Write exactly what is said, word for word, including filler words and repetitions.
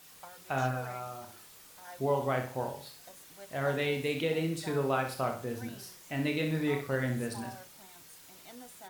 uh, worldwide corals, or they, they get into the livestock business, and they get into the aquarium business.